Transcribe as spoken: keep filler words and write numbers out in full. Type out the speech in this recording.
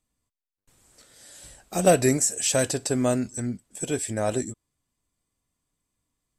Allerdings scheiterte man im Viertelfinale über